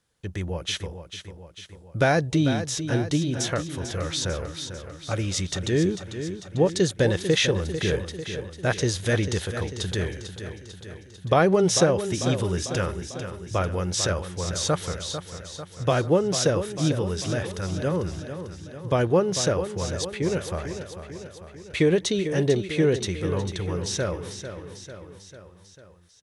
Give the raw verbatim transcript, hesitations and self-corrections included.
Be watchful. Bad deeds and deeds hurtful to ourselves are easy to do. What is beneficial and good, that is very difficult to do. By oneself the evil is done. By oneself one suffers. By oneself evil is left undone. By oneself one is purified. Purity and impurity belong to oneself.